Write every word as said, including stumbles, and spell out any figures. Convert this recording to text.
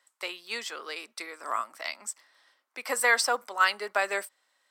they usually do the wrong things because they're so blinded by their